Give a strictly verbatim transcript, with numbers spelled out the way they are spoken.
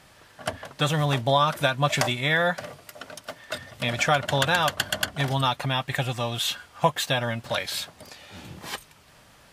Doesn't really block that much of the air, and if you try to pull it out, it will not come out because of those hooks that are in place.